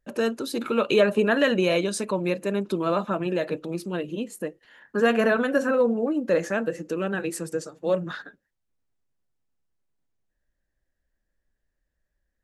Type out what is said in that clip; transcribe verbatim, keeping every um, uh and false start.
parte de tu círculo y al final del día ellos se convierten en tu nueva familia que tú mismo elegiste. O sea que realmente es algo muy interesante si tú lo analizas de esa forma.